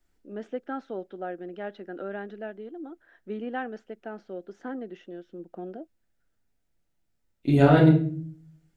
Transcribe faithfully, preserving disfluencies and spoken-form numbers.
Meslekten soğuttular beni gerçekten. Öğrenciler değil ama veliler meslekten soğuttu. Sen ne düşünüyorsun bu konuda? Yani